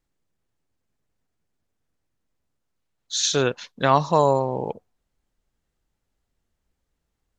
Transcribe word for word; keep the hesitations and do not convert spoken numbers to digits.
是，然后